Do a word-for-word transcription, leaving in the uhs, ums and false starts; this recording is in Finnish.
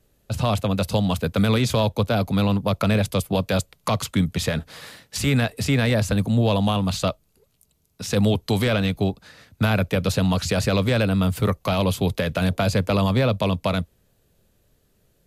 tästä haastavan tästä hommasta, että meillä on iso aukko täällä, kun meillä on vaikka neljätoistavuotiaasta kaksikymppisen. Siinä, siinä iässä niin kuin muualla maailmassa se muuttuu vielä niin kuin määrätietoisemmaksi ja siellä on vielä enemmän fyrkkaa ja olosuhteita. Ne pääsee pelaamaan vielä paljon paremmin